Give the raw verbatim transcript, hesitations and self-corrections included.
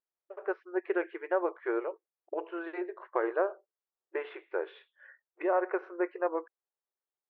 arkasındaki rakibine bakıyorum. otuz yedi kupayla Beşiktaş. Bir arkasındakine bakıyorum.